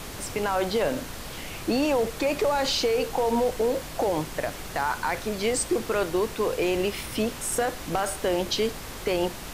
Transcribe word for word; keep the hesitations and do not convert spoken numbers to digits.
esse final de ano. E o que que eu achei como um contra, tá? Aqui diz que o produto ele fixa bastante tempo